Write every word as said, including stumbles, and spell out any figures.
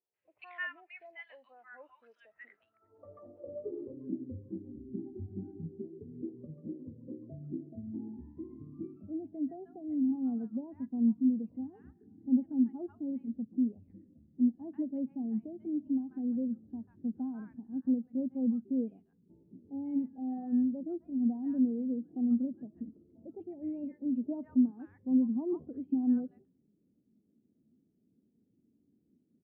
Ik ga wat meer vertellen over hoofddruktechniek. In de tentoonstelling hangen wat werken van Julie de Graaf en dat zijn houtsneden op papier. En eigenlijk heeft zij een tekening gemaakt, maar die wil het graag vervaardigen, eigenlijk reproduceren. En um, dat heeft ze gedaan door middel dus van een druktechniek. Ik heb er eentje zelf gemaakt, want het handige is namelijk